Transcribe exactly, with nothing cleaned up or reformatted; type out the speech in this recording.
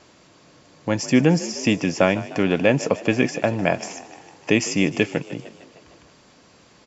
When students see design through the lens of physics and maths, they see it differently.